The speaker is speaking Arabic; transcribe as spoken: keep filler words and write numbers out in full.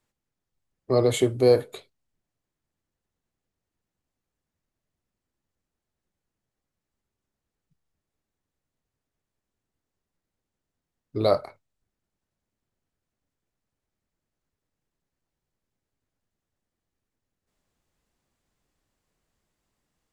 ولا شباك. لا.